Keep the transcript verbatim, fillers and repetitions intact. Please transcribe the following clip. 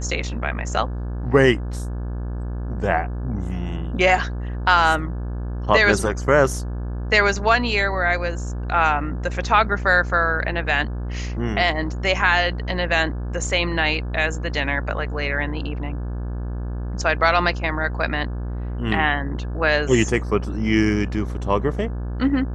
station by myself. Wait. That. Mm. Yeah. Um, there was Express. There was one year where I was um, the photographer for an event, mm. and they had an event the same night as the dinner, but like later in the evening. So I brought all my camera equipment mm. and was. Oh, you take photo- you do photography? Mm-hmm.